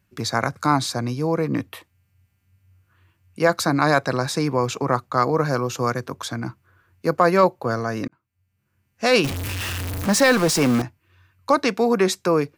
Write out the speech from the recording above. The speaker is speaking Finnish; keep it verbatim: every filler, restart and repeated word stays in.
pisarat kanssani juuri nyt. Jaksan ajatella siivousurakkaa urheilusuorituksena, jopa joukkuelajina. Hei, me selvisimme. Koti puhdistui